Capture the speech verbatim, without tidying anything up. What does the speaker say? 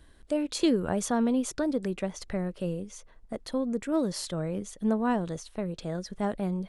There, too, I saw many splendidly dressed perroquets that told the drollest stories and the wildest fairy tales without end.